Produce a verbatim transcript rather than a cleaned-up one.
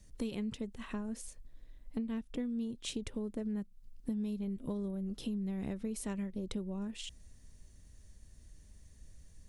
They entered the house, and after meat she told them that the maiden Olwen came there every Saturday to wash.